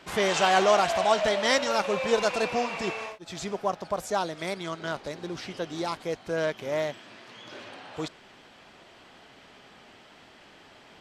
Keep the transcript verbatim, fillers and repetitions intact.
Difesa e allora stavolta è Mannion a colpire da tre punti. Decisivo quarto parziale, Mannion attende l'uscita di Hackett che è poi